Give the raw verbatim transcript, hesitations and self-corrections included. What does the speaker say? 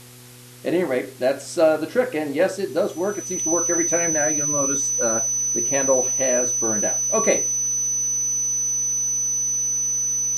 At any rate, that's uh, the trick, and yes, it does work. It seems to work every time now. You'll notice uh, the candle has burned out. Okay.